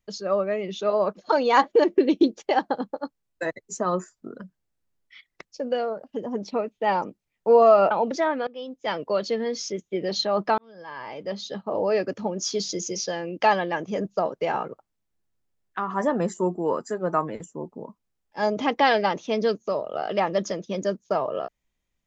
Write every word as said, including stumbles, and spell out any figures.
的时候，我跟你说我抗压能力强，对，笑死，真的很很抽象。我我不知道有没有跟你讲过，这份实习的时候刚来的时候，我有个同期实习生干了两天走掉了。啊，好像没说过，这个倒没说过。嗯，他干了两天就走了，两个整天就走了。